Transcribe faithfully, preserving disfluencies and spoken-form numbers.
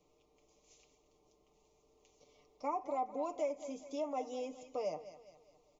Как работает система и эс пи?